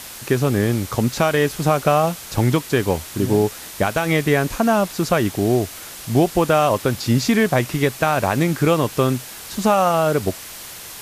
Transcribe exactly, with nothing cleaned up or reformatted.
께서는 검찰의 수사가 정적 제거 그리고 네. 야당에 대한 탄압 수사이고 무엇보다 어떤 진실을 밝히겠다라는 그런 어떤 수사를 목